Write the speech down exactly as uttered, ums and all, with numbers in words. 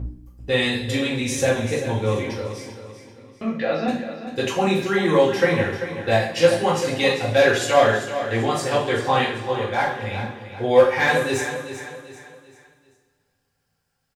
than doing these seven hip mobility drills. Who doesn't? The twenty-three-year-old trainer that just wants to get a better start, they wants to help their client with lower back pain, or has this